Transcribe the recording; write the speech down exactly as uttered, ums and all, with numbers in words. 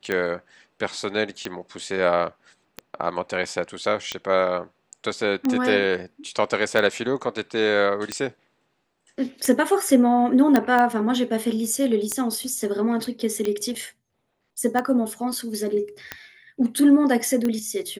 euh, personnelles qui m'ont poussé à, à m'intéresser à tout ça. Je sais pas. Toi, c'est- Ouais. t'étais, tu t'intéressais à la philo quand tu étais au lycée? C'est pas forcément. Nous, on n'a pas. Enfin, moi, j'ai pas fait le lycée. Le lycée en Suisse, c'est vraiment un truc qui est sélectif. C'est pas comme en France où vous allez, où tout le monde accède au lycée, tu